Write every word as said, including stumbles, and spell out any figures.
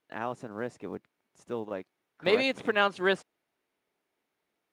Allison Risk, it would still like. Maybe it's me. pronounced Risk.